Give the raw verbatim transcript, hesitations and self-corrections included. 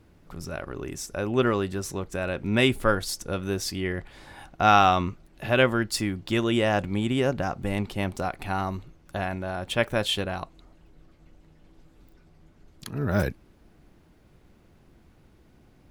was that released? I literally just looked at it. May first of this year. Um, head over to gilead media dot bandcamp dot com and uh, check that shit out. All right.